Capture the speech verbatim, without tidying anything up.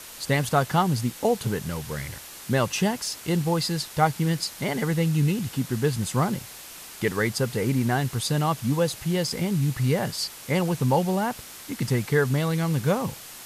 Stamps dot com is the ultimate no-brainer. Mail checks, invoices, documents, and everything you need to keep your business running. Get rates up to eighty-nine percent off U S P S and U P S. And with the mobile app, you can take care of mailing on the go.